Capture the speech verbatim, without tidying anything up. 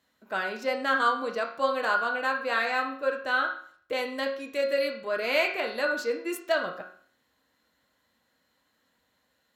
सकाळीं जेन्ना हांव म्हज्या पंगडा वांगडा व्यायाम करतां तेन्ना कितें तरी बरें केल्लेभशेन दिसता म्हाका.